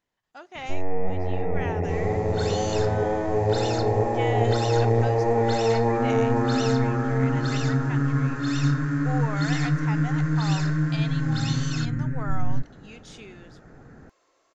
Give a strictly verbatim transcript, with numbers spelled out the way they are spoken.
Okay, would you rather get a postcard every day from a stranger in a different country or a ten minute call with anyone in the world you choose?